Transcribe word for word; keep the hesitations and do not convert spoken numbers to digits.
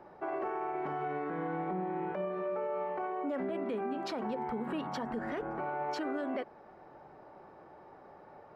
Nhằm đem đến những trải nghiệm thú vị cho thực khách, Triều Hương đã